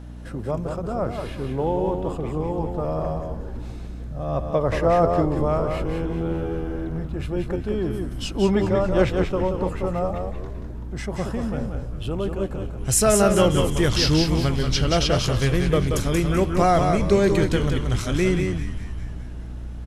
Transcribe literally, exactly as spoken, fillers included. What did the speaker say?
תשובה מחדש, שלא תחזור אותה הפרשה הכאובה של מתיישבי קטיף. צאו מכאן, יש פתרון תוך שנה, ושוכחים מהם. זה לא יקרה כרגע. השר לנדאו מבטיח שוב, אבל ממשלה שהחברים בה מתחרים לא פעם מי דואג יותר למתנחלים,